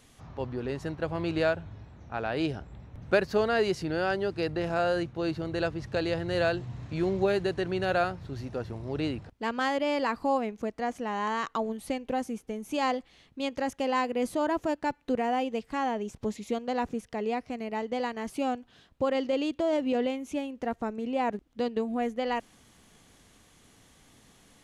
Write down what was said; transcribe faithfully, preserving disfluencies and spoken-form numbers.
por violencia intrafamiliar a la hija. Persona de diecinueve años que es dejada a disposición de la Fiscalía General y un juez determinará su situación jurídica. La madre de la joven fue trasladada a un centro asistencial, mientras que la agresora fue capturada y dejada a disposición de la Fiscalía General de la Nación por el delito de violencia intrafamiliar, donde un juez de la